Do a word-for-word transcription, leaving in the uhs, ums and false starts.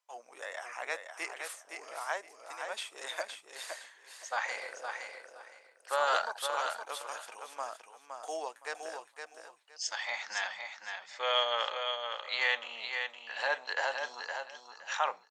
او يعني حاجات تقرف عادي الدنيا ماشيه يعني. صحيح صحيح صحيح. فهم بصراحه في الاخر هم قوه جامده جامده. صحيح نعم. ف يعني يعني هاد هاد هاد الحرب